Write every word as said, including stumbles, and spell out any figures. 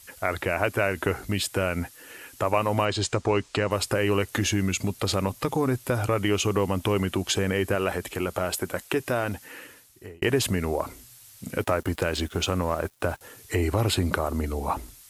Älkää hätäilkö, mistään tavanomaisesta poikkeavasta ei ole kysymys, mutta sanottakoon, että Radio Sodoman toimitukseen ei tällä hetkellä päästetä ketään, ei edes minua. Tai pitäisikö sanoa, että ei varsinkaan minua.